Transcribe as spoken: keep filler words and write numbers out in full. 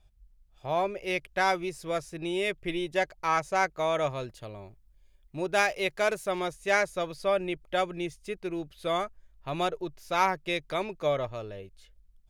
हम एकटा विश्वसनीय फ्रिजक आशा कऽ रहल छलहुँ, मुदा एकर समस्या सबसँ निपटब निश्चित रूपसँ हमर उत्साहकेँ कम कऽ रहल अछि।